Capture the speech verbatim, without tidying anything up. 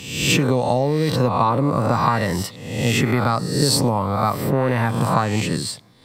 should go all the way to the bottom of the hot end. It should be about this long, about four and a half to five inches.